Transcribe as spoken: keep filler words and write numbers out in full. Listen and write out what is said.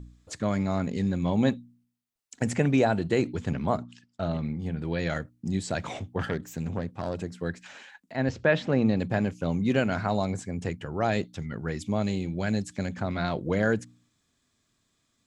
what's going on in the moment, it's going to be out of date within a month. Um, you know, the way our news cycle works and the way politics works. And especially in independent film, you don't know how long it's going to take to write, to raise money, when it's going to come out, where it's